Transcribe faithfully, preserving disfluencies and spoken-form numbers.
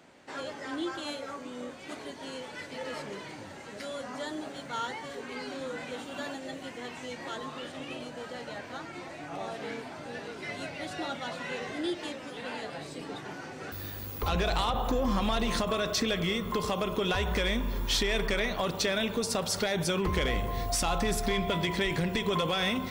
इन्हीं के पुत्र की श्री कृष्ण जो जन्म के बाद इनको यशोदा नंदन के घर से पालन पोषण के लिए भेजा गया था और ये कृष्ण और वासुदेव इन्हीं के पुत्र हैं श्री कृष्ण। अगर आपको हमारी खबर अच्छी लगी तो खबर को लाइक करें, शेयर करें और चैनल को सब्सक्राइब जरूर करें। साथ ही स्क्रीन पर दिख रही घंटी को दबाएं